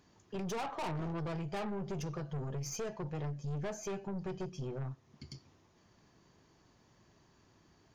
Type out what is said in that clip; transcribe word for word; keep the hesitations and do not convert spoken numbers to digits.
Il gioco ha una modalità multigiocatore, sia cooperativa sia competitiva.